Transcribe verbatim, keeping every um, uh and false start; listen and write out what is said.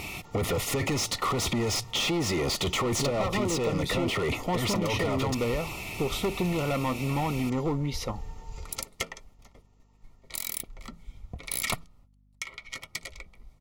With the thickest, crispiest, cheesiest Detroit-style pizza in the country, there's no competition. Pour soutenir l'amendement numéro huit cents.